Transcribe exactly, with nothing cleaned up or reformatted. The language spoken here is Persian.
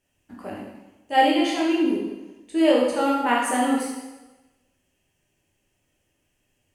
کنه. دلیلش هم این بود. توی اتاق مخزن